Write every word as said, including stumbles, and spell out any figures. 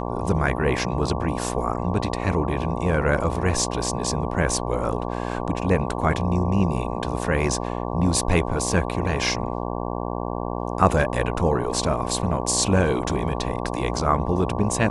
The migration was a brief one, but it heralded an era of restlessness in the press world, which lent quite a new meaning to the phrase newspaper circulation. Other editorial staffs were not slow to imitate the example that had been set